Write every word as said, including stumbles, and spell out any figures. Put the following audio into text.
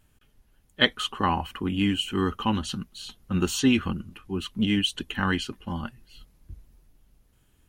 X-craft were used for reconnaissance, and the Seehund was used to carry supplies.